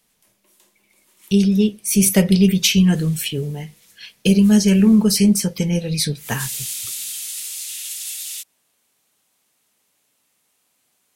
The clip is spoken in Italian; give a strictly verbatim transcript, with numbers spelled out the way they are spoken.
Egli si stabilì vicino ad un fiume e rimase a lungo senza ottenere risultati.